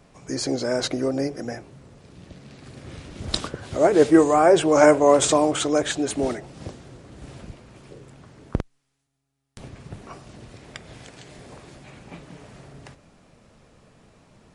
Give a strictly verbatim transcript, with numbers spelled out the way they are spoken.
These things I ask in your name. Amen. All right, if you rise, we'll have our song selection this morning.